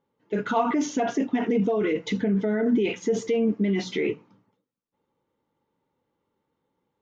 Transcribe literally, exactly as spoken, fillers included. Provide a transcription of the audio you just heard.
The caucus subsequently voted to confirm the existing ministry.